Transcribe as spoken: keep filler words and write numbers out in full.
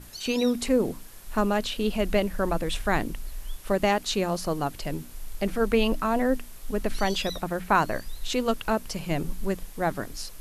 She knew, too, how much he had been her mother's friend. For that she also loved him, and for being honored with the friendship of her father, she looked up to him with reverence.